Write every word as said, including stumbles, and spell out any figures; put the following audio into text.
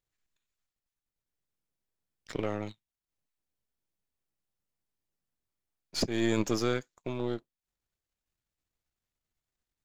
Claro. Sí, entonces como que